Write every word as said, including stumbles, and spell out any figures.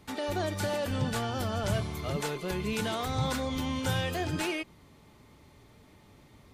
அவர் வழி நாமும்